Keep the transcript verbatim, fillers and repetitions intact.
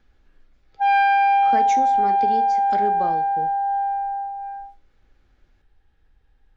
хочу смотреть рыбалку